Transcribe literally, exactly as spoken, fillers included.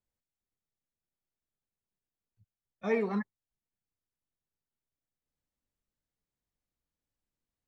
ايوه انا.